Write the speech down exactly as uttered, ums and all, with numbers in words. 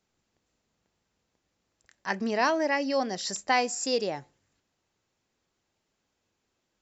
адмиралы района шестая серия